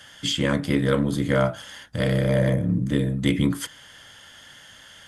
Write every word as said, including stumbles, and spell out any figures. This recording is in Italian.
anche della musica eh, de- dei Pink